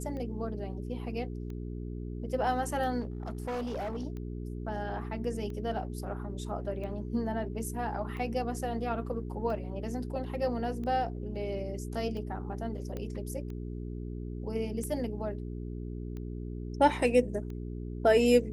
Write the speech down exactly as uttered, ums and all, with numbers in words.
سنك برضه، يعني في حاجات بتبقى مثلا اطفالي قوي، فحاجة زي كده لا بصراحة مش هقدر يعني ان انا البسها، او حاجة مثلا ليها علاقة بالكبار، يعني لازم تكون حاجة مناسبة لستايلك عامة، لطريقة لبسك ولسنك برضه. صح جدا. طيب